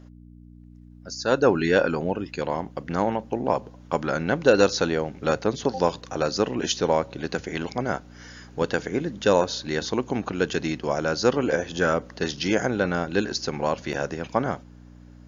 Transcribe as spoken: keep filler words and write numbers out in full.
السادة أولياء الأمور الكرام، أبناؤنا الطلاب، قبل أن نبدأ درس اليوم لا تنسوا الضغط على زر الاشتراك لتفعيل القناة وتفعيل الجرس ليصلكم كل جديد، وعلى زر الإعجاب تشجيعا لنا للاستمرار في هذه القناة.